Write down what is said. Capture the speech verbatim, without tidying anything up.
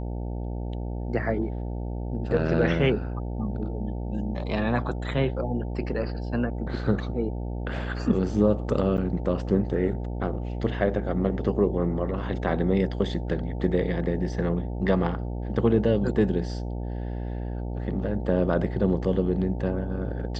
دي حقيقة. انت بتبقى خايف ف أصلًا يعني أنا كنت خايف أوي إني أفتكر آخر سنة دي كنت خايف. بالضبط آه، أنت أصل أنت إيه، ع طول حياتك عمّال بتخرج من مراحل تعليمية تخش التانية، ابتدائي، إعدادي، ثانوي، جامعة، أنت كل ده بتدرس، لكن بقى أنت بعد كده مطالب إن أنت